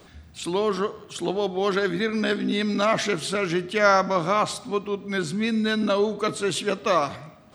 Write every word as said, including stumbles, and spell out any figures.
Слово Боже вірне, в нім наше все життя, багатство тут незмінне, наука – це свята.